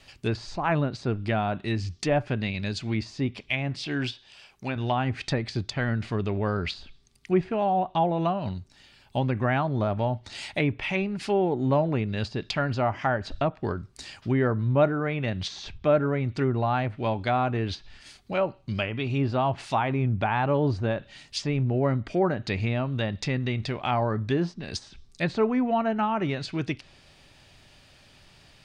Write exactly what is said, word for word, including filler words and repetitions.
The silence of God is deafening as we seek answers when life takes a turn for the worse. We feel all, all alone. On the ground level, a painful loneliness that turns our hearts upward. We are muttering and sputtering through life while God is, well, maybe he's off fighting battles that seem more important to him than tending to our business. And so we want an audience with the